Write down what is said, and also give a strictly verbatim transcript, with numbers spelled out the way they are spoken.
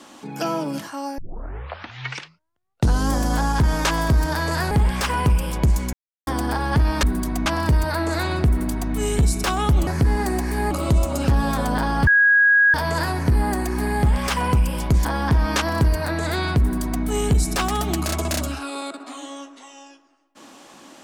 Gold heart.